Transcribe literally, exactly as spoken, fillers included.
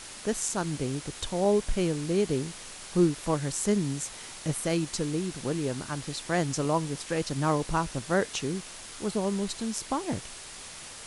This Sunday the tall, pale lady, who, for her sins, essayed to lead William and his friends along the straight and narrow path of virtue, was almost inspired.